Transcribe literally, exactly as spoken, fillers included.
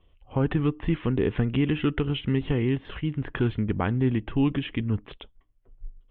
Heute wird sie von der evangelisch-lutherischen Michaelis-Friedenskirchengemeinde liturgisch genutzt.